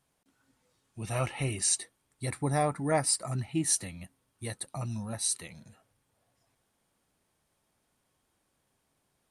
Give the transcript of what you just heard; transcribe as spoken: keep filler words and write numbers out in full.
Without haste, yet without rest, unhasting, yet unresting.